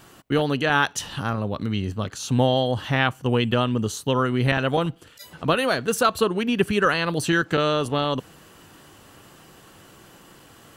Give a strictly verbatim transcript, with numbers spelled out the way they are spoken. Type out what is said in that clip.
We only got, I don't know what, maybe like small half the way done with the slurry we had, everyone. But anyway, this episode, we need to feed our animals here because, well, the